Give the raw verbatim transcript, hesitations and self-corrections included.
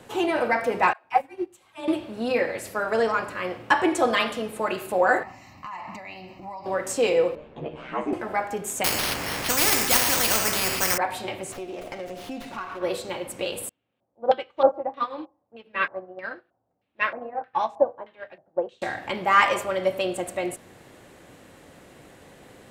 volcano erupted about every ten years for a really long time, up until nineteen forty-four uh, during World War Two, and it hasn't erupted since. So we are definitely overdue for an eruption at Vesuvius, and there's a huge population at its base. A little bit closer to home, we have Mount Rainier. Mount Rainier also under a glacier, and that is one of the things that's been